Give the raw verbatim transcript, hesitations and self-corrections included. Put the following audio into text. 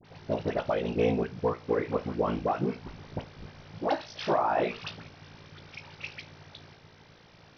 I don't think a fighting game would work great with one button. Let's try